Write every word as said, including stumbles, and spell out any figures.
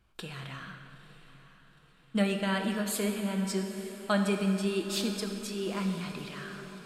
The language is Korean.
깨하라. 너희가 이것을 행한 즉 언제든지 실족지 아니하리라.